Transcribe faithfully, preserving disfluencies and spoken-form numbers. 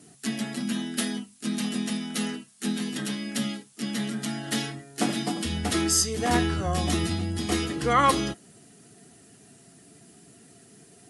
You see that girl? The girl